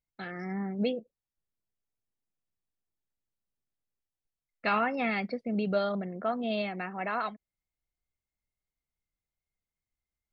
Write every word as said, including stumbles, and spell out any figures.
À, biết. Có nha, Justin Bieber mình có nghe mà hồi đó ông